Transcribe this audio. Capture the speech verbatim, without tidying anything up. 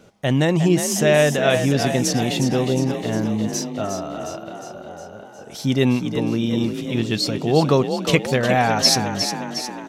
And then he and then said, he, said uh, he was uh, against he was nation building, and uh, he didn't he believe. He was just like, "We'll go kick their ass." And